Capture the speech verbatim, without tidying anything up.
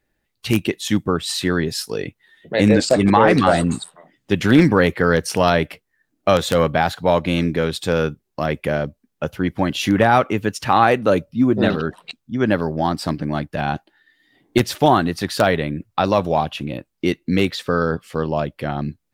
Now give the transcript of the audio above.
take it super seriously. Right, in, the, in my mind, the Dream Breaker, it's like, oh, so a basketball game goes to like a, a three point shootout if it's tied. Like you would mm. never, you would never want something like that. It's fun. It's exciting. I love watching it. It makes for for like um,